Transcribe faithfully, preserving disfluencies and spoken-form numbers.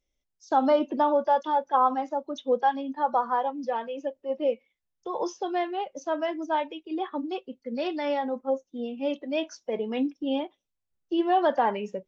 समय इतना होता था, काम ऐसा कुछ होता नहीं था, बाहर हम जा नहीं सकते थे। तो उस समय में समय गुजारने के लिए हमने इतने नए अनुभव किए हैं, इतने एक्सपेरिमेंट किए हैं कि मैं बता नहीं सकती।